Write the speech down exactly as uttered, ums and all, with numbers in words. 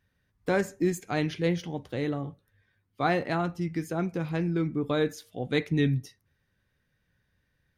Das ist ein schlechter Trailer, weil er die gesamte Handlung bereits vorwegnimmt.